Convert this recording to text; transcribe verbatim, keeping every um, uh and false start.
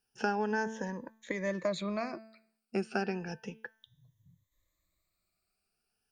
Ezaguna zen fideltasuna ezarengatik.